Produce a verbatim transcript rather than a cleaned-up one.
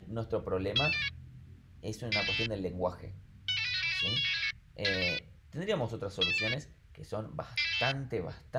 nuestro problema es una cuestión del lenguaje, ¿sí? Eh, tendríamos otras soluciones que son bastante, bastante